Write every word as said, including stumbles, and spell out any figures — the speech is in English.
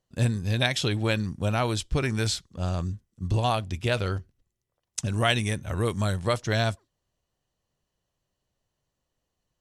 And and actually, when, when I was putting this um, blog together and writing it, I wrote my rough draft